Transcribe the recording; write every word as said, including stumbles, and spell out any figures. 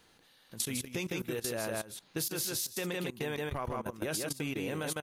And so you, so you think, think of this as, this is a systemic, endemic problem at the S and P, the M S